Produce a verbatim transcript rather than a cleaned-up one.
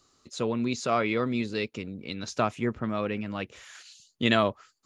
So when we saw your music and, and the stuff you're promoting and like, you know,